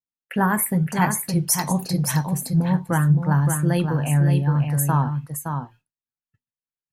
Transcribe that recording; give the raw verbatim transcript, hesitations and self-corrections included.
Glass and test tips often have a small ground glass label area on the side.